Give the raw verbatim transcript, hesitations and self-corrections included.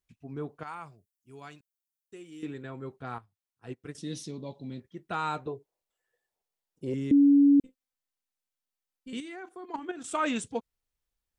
Tipo, o meu carro, eu ainda tenho ele, né? O meu carro. Aí precisa ser o documento quitado. E, e foi mais ou menos só isso. Porque